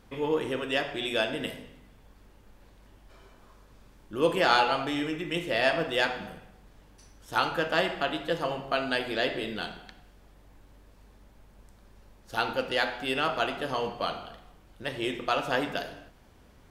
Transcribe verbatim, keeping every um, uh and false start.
හෝ එහෙම දෙයක් පිළිගන්නේ නැහැ. ලෝකයේ ආරම්භ වීමේදී මේ සෑම දෙයක්ම සංකතයි පටිච්ච සමුප්පන්නයි කියලායි පෙන්නන්නේ. සංකතයක් තියෙනවා පටිච්ච සමුප්පන්නයි. නැ හේතුඵල සහිතයි.